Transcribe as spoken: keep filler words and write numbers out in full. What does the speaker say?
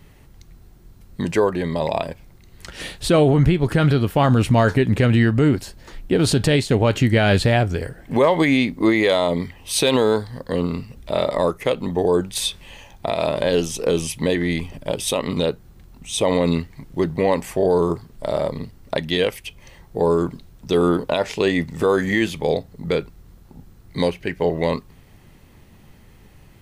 majority of my life. So when people come to the farmer's market and come to your booth, give us a taste of what you guys have there. Well, we, we um, center in, uh, our cutting boards uh, as, as maybe uh, something that someone would want for um, a gift, or they're actually very usable, but most people want